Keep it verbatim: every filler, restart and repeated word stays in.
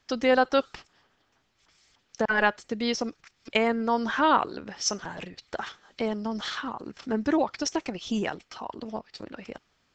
och delat upp där att det blir som en och en halv sån här ruta. En och en halv. Men bråk, då snackar vi heltal. Då har vi tvungna helt